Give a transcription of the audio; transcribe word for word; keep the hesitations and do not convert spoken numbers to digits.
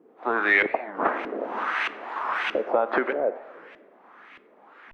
thirty. That's not too bad.